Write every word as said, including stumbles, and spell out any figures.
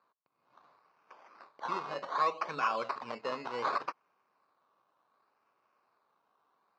He had helped him out and had done this